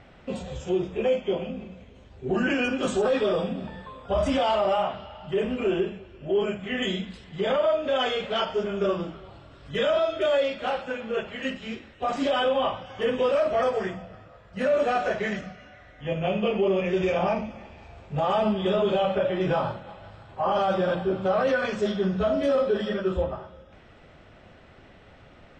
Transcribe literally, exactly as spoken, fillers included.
கிடைக்கும் உள்ளிருந்து சுடைவரும் பசியாரா என்று ஒரு கிளி இரவங்காயை காத்து நின்றது. இரவங்காயை காத்திருந்த கிளிக்கு பசியாருமா என்பதுதான் பழமொழி. இரவு காத்த கிளி. என் நண்பன் ஒருவன் எழுதுகிறான், நான் இரவு காத்த கிளிதான், ஆனால் எனக்கு தலையணை செய்யும் தன்னிறம் தெரியும் என்று சொன்னான்.